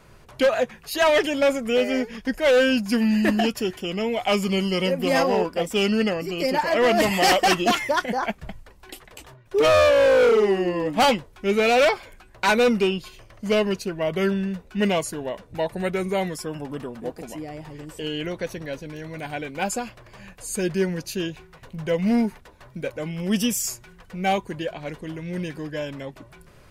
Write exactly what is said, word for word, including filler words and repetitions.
to shawakin nasu da yaji kai jum yace kenan wa aznan lirabbi hawa ka sai nuna wanda yake ai wannan ma ya dage to ham me zarara anan dai za mu ce ba don muna so ba ba kuma don za mu so mu gudun ba kuma eh lokacin gashi ne muna halin nasa sai dai mu ce da mu da dan mujis naku dai a har kullum mu ne gogayen naku